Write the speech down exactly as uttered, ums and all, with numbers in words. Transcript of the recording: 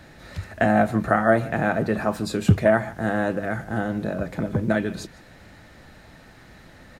Uh, from Priory, uh, I did health and social care uh, there, and uh, that kind of ignited us.